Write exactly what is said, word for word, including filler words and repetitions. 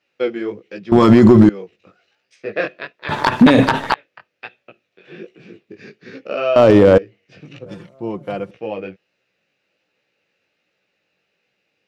É meu, é de um amigo meu. Ai, ai. Pô, cara, foda.